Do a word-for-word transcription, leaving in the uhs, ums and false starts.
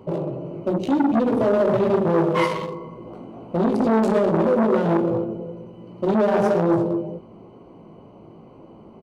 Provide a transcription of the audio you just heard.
And two beautiful elevated words. And he stands there in the middle of the night, and you ask him,